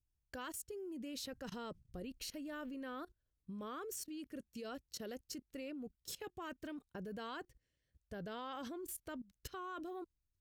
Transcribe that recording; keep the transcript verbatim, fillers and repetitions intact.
Casting निदेशकः परीक्षया विना मां स्वीकृत्य चलच्चित्रे मुख्यपात्रम् अददात् तदा अहं स्तब्धा अभवम्।